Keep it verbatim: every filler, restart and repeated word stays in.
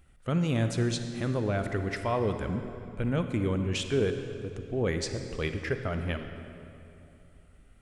From the answers and the laughter which followed them, Pinocchio understood that the boys had played a trick on him.